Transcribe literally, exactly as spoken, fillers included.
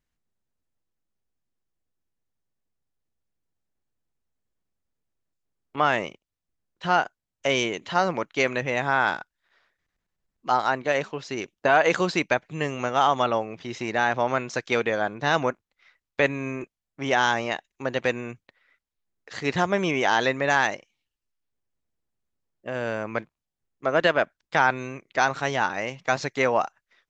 ไม่ถ้าไอถ้าสมมติเกมใน พี เอส ห้าบางอันก็ Exclusive แต่ว่า Exclusive แป๊บหนึ่งมันก็เอามาลง พี ซี ได้เพราะมันสเกลเดียวกันถ้าสมมติเป็น วี อาร์ เงี้ยมันจะเป็นคือถ้าไม่มี วี อาร์ เล่นไม่ได้เออมันมันก็จะแบบการการขยายการสเกลอะ